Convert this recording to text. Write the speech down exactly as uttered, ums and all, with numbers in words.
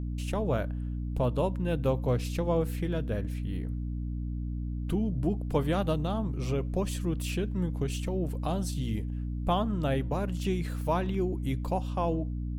kościoły podobne do kościoła w Filadelfii. Tu Bóg powiada nam, że pośród siedmiu kościołów Azji Pan najbardziej chwalił i kochał